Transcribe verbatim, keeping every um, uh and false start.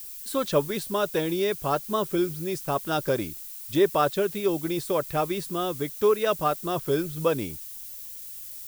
ઓગણીસસો છવ્વીસમાં તેણીએ ફાતમા ફિલ્મ્સની સ્થાપના કરી, જે પાછળથી ઓગણીસસો અઠ્ઠાવીસમાં વિક્ટોરિયા ફાતમા ફિલ્મ્સ બની.